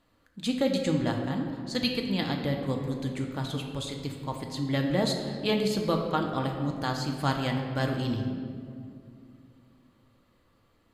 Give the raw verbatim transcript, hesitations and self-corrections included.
Jika dijumlahkan, sedikitnya ada dua puluh tujuh kasus positif covid sembilan belas yang disebabkan oleh mutasi varian baru ini.